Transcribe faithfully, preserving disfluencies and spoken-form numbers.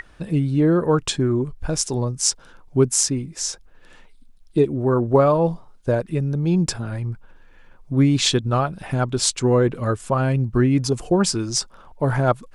a year or two pestilence would cease. It were well that in the meantime we should not have destroyed our fine breeds of horses, or have